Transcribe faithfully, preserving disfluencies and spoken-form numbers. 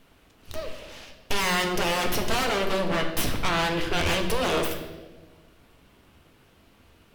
And uh, together we worked on her ideas.